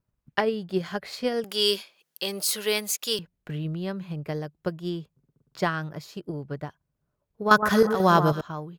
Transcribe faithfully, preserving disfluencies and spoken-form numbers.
ꯑꯩꯒꯤ ꯍꯛꯁꯦꯜꯒꯤ ꯏꯟꯁꯨꯔꯦꯟꯁꯀꯤ ꯄ꯭ꯔꯤꯃꯤꯌꯝ ꯍꯦꯟꯒꯠꯂꯛꯄꯒꯤ ꯆꯥꯡ ꯑꯁꯤ ꯎꯕꯗ ꯋꯥꯈꯜ ꯑꯋꯥꯕ ꯐꯥꯎꯏ꯫